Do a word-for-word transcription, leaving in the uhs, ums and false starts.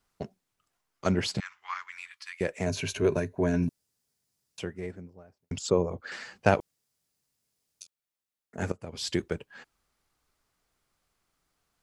understand why we needed to get answers to it, like when Sir gave him the last name Solo. That I thought that was stupid.